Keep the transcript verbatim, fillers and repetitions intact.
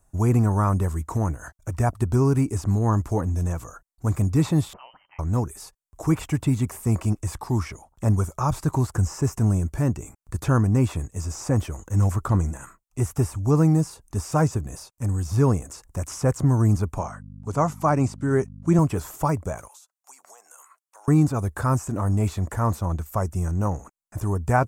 waiting around every corner, adaptability is more important than ever. When conditions are notice, quick strategic thinking is crucial, and with obstacles consistently impending, determination is essential in overcoming them. It's this willingness, decisiveness, and resilience that sets Marines apart. With our fighting spirit, we don't just fight battles, we win them. Marines are the constant our nation counts on to fight the unknown, and through adaptability,